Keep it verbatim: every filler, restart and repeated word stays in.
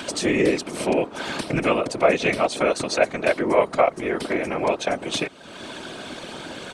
two years before in the build-up to Beijing. I was first or second every World Cup, European and World Championship.